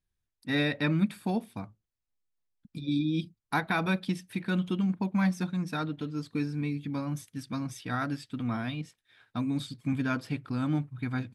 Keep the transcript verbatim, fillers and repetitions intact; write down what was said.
É, é muito fofa. E acaba que ficando tudo um pouco mais desorganizado, todas as coisas meio de balance, desbalanceadas e tudo mais. Alguns convidados reclamam porque vai